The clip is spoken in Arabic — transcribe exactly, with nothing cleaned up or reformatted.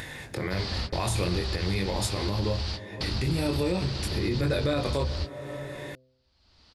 تمام، وعصر التنوير وعصر النهضة الدنيا اتغيرت، بدأ بقى تقدم